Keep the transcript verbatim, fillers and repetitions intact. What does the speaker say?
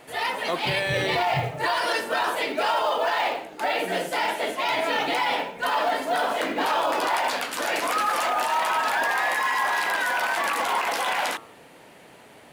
Okay. Douglas Wilson, go away! Raise the census hands again! Douglas Wilson, go away! Raise the